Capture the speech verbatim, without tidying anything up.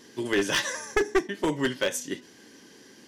Trouvez-en. Il faut que vous le fassiez.